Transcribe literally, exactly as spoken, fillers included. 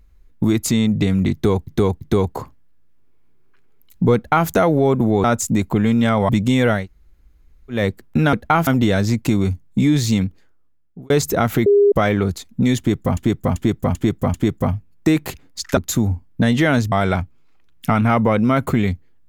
wetin dem dey talk talk talk. But after World War Two, the colonial war begin rise. Like Nnamdi Azikiwe use him West Africa pilot newspaper paper paper paper paper take start too. Nigerians bala and Herbert Macaulay